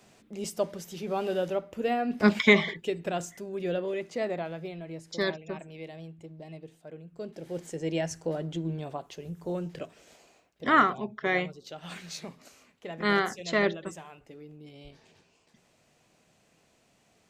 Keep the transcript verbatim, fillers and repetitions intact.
li sto posticipando da troppo tempo, Ok, perché tra studio, lavoro, eccetera, alla fine non riesco mai a certo. allenarmi veramente bene per fare un incontro. Forse se riesco a giugno faccio l'incontro, però Ah, vediamo, vediamo ok. se ce la faccio, che la Ah, preparazione è bella certo. pesante, quindi